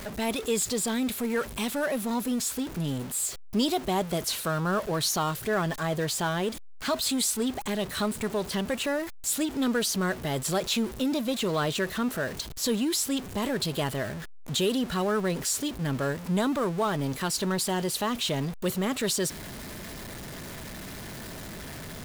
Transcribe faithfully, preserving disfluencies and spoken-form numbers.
A bed is designed for your ever-evolving sleep needs. Need a bed that's firmer or softer on either side? Helps you sleep at a comfortable temperature? Sleep Number smart beds let you individualize your comfort, so you sleep better together. J D Power ranks Sleep Number number one in customer satisfaction with mattresses